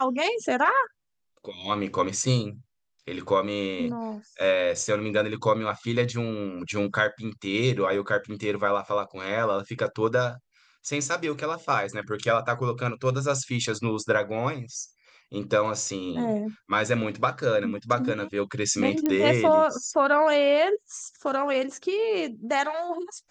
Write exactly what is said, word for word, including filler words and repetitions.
alguém, será? Come, come sim. Ele come, Nossa. é, se eu não me engano, ele come uma filha de um, de um carpinteiro, aí o carpinteiro vai lá falar com ela, ela fica toda sem saber o que ela faz, né? Porque ela tá colocando todas as fichas nos dragões. Então, assim, É. mas é muito bacana, é muito bacana ver o Bem crescimento dizer, for- deles. foram eles, foram eles que deram o